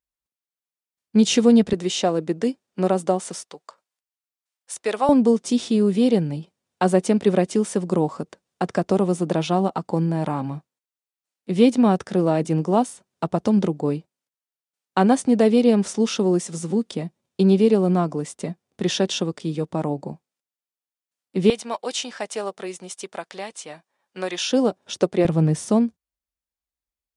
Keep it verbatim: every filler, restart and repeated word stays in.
Ничего не предвещало беды, но раздался стук. Сперва он был тихий и уверенный, а затем превратился в грохот, от которого задрожала оконная рама. Ведьма открыла один глаз, а потом другой. Она с недоверием вслушивалась в звуки и не верила наглости, пришедшего к ее порогу. Ведьма очень хотела произнести проклятие, но решила, что прерванный сон